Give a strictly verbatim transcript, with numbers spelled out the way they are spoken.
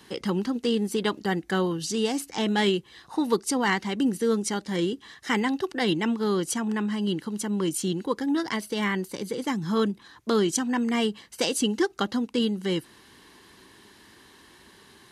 Hệ thống thông tin di động toàn cầu G S M A, khu vực châu Á-Thái Bình Dương cho thấy khả năng thúc đẩy năm G trong năm hai không một chín của các nước a sê an sẽ dễ dàng hơn, bởi trong năm nay sẽ chính thức có thông tin về